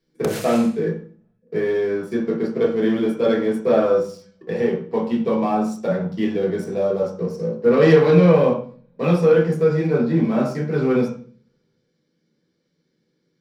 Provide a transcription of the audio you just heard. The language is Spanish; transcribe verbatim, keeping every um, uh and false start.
Interesante. Eh, siento que es preferible estar en estas eh, poquito más tranquilo que se le da las cosas. Pero oye, bueno, bueno saber que estás haciendo el gym, ¿ah? Siempre es bueno